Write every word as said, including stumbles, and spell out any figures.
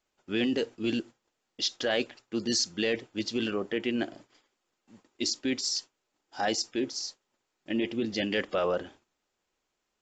wind will strike to this blade, which will rotate in speeds, high speeds, and it will generate power.